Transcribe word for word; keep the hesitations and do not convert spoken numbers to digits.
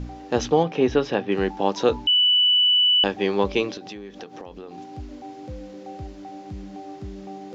As more cases have been reported, I have been working to deal with the problem.